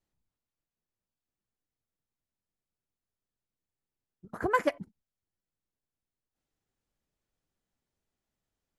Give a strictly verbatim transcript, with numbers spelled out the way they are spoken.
Ma com'è che...